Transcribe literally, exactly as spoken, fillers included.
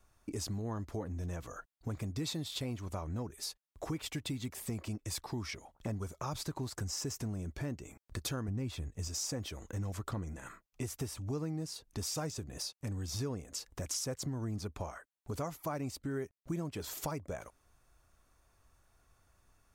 is more important than ever. When conditions change without notice, quick strategic thinking is crucial. And with obstacles consistently impending, determination is essential in overcoming them. It's this willingness, decisiveness, and resilience that sets Marines apart. With our fighting spirit, we don't just fight battles.